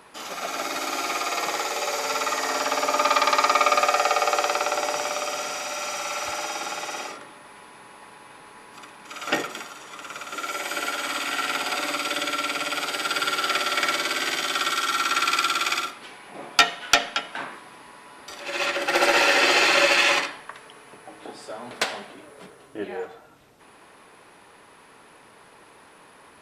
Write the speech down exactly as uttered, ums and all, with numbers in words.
It yeah. is.